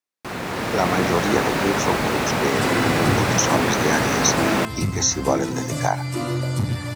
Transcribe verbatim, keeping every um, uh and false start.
La mayoría de clips ocultos que muchos hombres de Aries y que s'hi volen dedicar.